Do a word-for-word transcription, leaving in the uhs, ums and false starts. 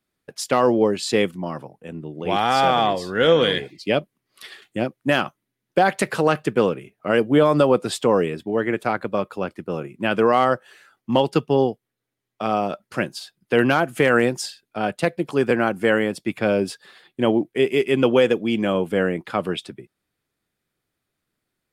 Star Wars saved Marvel in the late wow, seventies. Wow, really? Yep. Yep. Now, back to collectability. All right. We all know what the story is, but we're going to talk about collectability. Now, there are multiple uh, prints. They're not variants. Uh, technically, they're not variants because, you know, in, in the way that we know variant covers to be.